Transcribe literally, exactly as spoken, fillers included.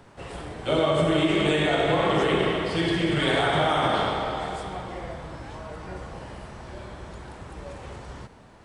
Dog three, they got one three, sixty-three and a half times.